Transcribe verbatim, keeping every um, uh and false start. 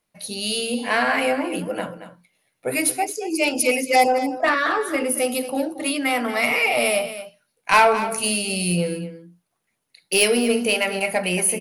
Aqui, ah, eu não ligo não. Porque, tipo assim, gente, eles deram um prazo, eles têm que cumprir, né? Não é algo que eu inventei na minha cabeça